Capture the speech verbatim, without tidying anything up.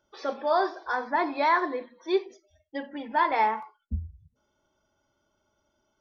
s'oppose à Vallières les Petites depuis Valère.